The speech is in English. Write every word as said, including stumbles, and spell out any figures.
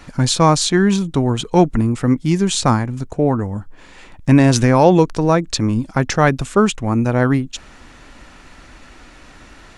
I saw a series of doors opening from either side of the corridor, and as they all looked alike to me, I tried the first one that I reached.